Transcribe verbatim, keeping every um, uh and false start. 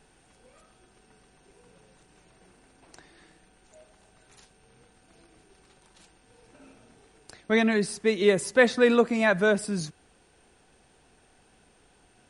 We're going to be especially looking at verses